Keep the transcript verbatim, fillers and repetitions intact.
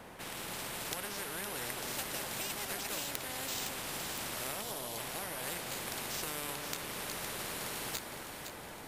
What is it really? There's no... Oh, alright. So...